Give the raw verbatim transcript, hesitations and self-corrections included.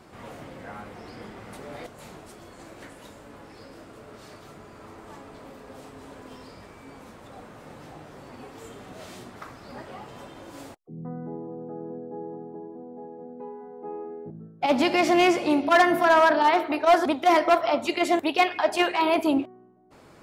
Education is important for our life because with the help of education we can achieve anything.